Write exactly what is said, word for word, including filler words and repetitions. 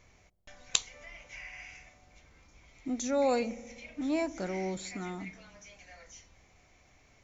джой мне грустно